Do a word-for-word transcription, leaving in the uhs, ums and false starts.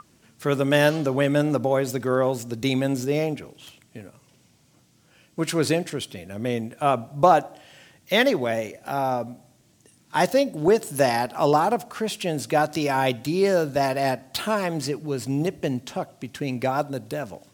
For the men, the women, the boys, the girls, the demons, the angels, you know, which was interesting. I mean, uh, but anyway, um, I think with that, a lot of Christians got the idea that at times it was nip and tuck between God and the devil.